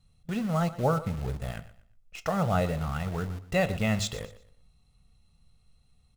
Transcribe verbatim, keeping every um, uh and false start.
We didn't like working with them. Starlight and I were dead against it.